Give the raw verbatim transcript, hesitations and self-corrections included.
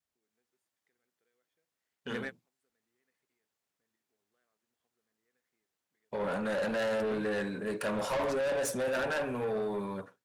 والناس بس بتتكلم عليه بطريقه وحشه. هي محافظه مم. مليانه خير، ملي... والله العظيم محافظه مليانه خير بجد. هو انا انا ال- ال- كمحافظة انا سمعت عنها انه